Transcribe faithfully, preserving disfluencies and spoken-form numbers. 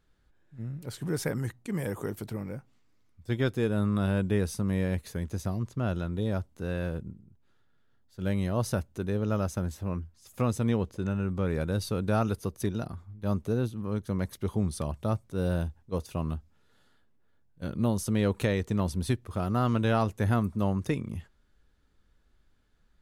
Mm. Jag skulle vilja säga mycket mer självförtroende. Jag tycker att det är den, det som är extra intressant med den, det är att eh, så länge jag har sett det, det är väl alla sen från, från seniortiden när du började, så det har aldrig stått stilla. Det har inte liksom explosionsartat eh, gått från eh, någon som är okej till någon som är superstjärna, men det har alltid hänt någonting.